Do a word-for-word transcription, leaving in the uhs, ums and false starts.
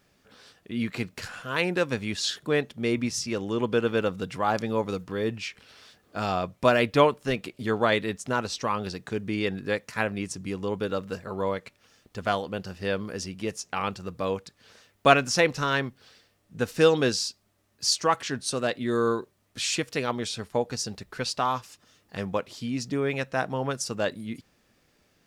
You could kind of, if you squint, maybe see a little bit of it of the driving over the bridge. Uh, but I don't think you're right. It's not as strong as it could be, and that kind of needs to be a little bit of the heroic development of him as he gets onto the boat. But at the same time, the film is structured so that you're shifting almost your focus into Kristoff and what he's doing at that moment, so that you